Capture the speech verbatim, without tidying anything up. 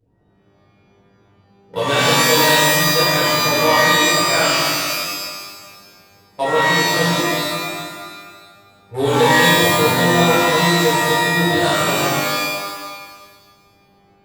وما أنزل عند حديث الراعي الإسعاف. الرجل الطيب هو الذي يكون الخير يستفيد بآخره